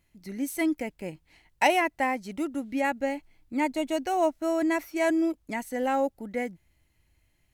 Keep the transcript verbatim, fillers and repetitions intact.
Duiseŋkeke eya ta dziɖuɖu bia be nyadzɔdzɔdɔwɔƒewo nafia nu nyaselawo ku ɖe